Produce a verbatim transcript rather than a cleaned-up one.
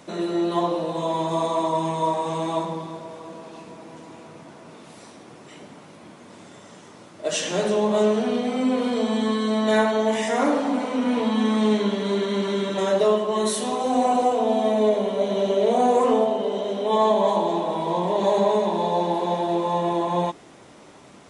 أشهد أن محمد رسول الله.